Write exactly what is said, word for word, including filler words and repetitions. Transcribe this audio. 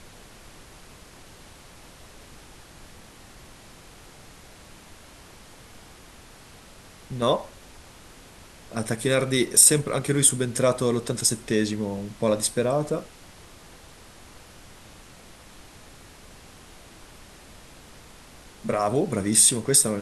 No, a Tacchinardi, sempre, anche lui subentrato all'ottantasettesimo, un po' alla disperata. Bravo, bravissimo, questa non